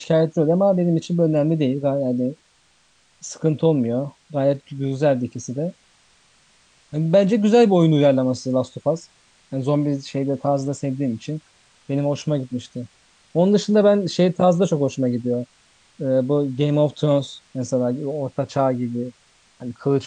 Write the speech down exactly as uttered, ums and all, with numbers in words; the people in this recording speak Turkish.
şikayetçi oluyor ama benim için bu önemli değil. Gay- Yani sıkıntı olmuyor. Gayet güzeldi ikisi de. Yani bence güzel bir oyun uyarlaması Last of Us. Yani zombi şeyde tarzda sevdiğim için benim hoşuma gitmişti. Onun dışında ben şey tarzda çok hoşuma gidiyor. Ee, bu Game of Thrones mesela, Orta Çağ gibi, hani kılıç